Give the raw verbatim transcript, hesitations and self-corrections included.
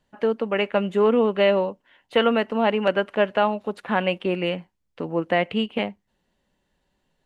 हो तो बड़े कमजोर हो गए हो, चलो मैं तुम्हारी मदद करता हूँ कुछ खाने के लिए। तो बोलता है ठीक है।